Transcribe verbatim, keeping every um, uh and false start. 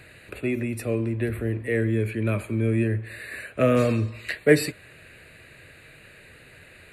Completely, totally different area if you're not familiar. Um, basically.